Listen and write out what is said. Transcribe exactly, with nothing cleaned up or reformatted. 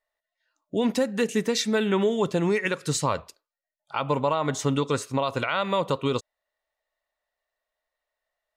وامتدت لتشمل نمو وتنويع الاقتصاد عبر برامج صندوق الاستثمارات العامة وتطوير